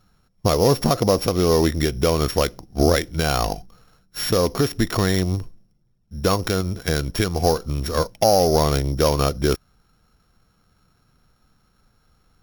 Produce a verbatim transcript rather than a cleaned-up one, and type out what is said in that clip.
All right, well, let's talk about something where we can get donuts like right now. So Krispy Kreme, Dunkin', and Tim Hortons are all running donut discounts.